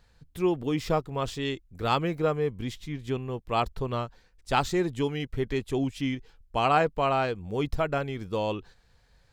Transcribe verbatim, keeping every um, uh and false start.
চৈত্র বৈশাখ মাসে গ্রামে গ্রামে বৃষ্টির জন্য প্রার্থনা, চাষের জমি ফেটে চৌচির, পাড়ায় পাড়ায় মৈথাড়ানির দল